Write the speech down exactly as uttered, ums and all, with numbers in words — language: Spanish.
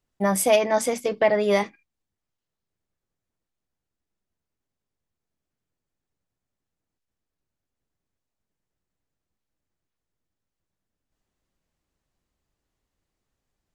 No sé, no sé, estoy perdida.